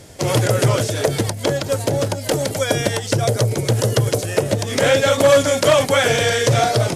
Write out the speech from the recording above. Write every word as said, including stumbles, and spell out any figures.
Meja